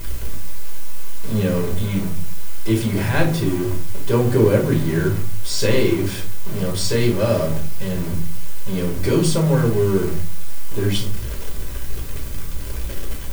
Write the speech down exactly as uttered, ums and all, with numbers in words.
you know, you, if you had to, don't go every year, save, you know, save up, and, you know, go somewhere where there's